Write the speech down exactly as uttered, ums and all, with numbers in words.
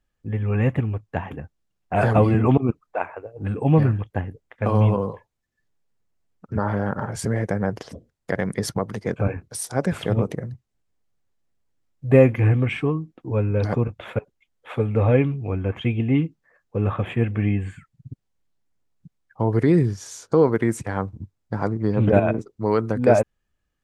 للولايات المتحدة، أ- او جميل. للامم المتحدة، للامم يعني المتحدة كان مين؟ اه أنا سمعت عن الكلام اسمه قبل كده، طيب، بس هات اسمه اختيارات يعني. داج هامرشولد ولا لا. كورت ف- فالدهايم ولا تريجلي ولا خافير بريز؟ هو بريز، هو بريز يا عم، يا حبيبي يا لا بريز بقول لك. لا،